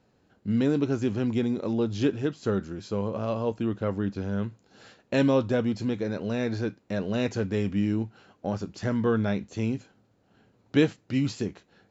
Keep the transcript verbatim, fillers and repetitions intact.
mainly because of him getting a legit hip surgery. So a healthy recovery to him. M L W to make an Atlanta Atlanta debut on September nineteenth. Biff Busick